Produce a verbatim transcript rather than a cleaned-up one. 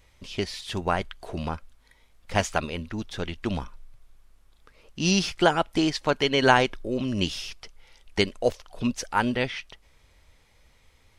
Manches zu weit kummer, kannst am Ende du zu die Dummer. Ich glaub des vor dene Leid um nicht, denn oft kommt's anders,